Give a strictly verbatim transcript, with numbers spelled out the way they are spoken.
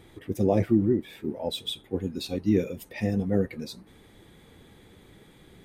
with Elihu Root, who also supported this idea of Pan-Americanism.